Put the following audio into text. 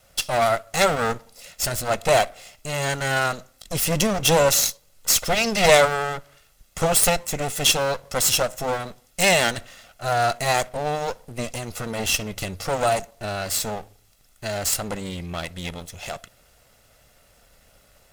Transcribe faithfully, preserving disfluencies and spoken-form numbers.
or error, something like that. And um, if you do, just screen the error, post it to the official PrestaShop forum, and uh, add all the information you can provide uh, so uh, somebody might be able to help you.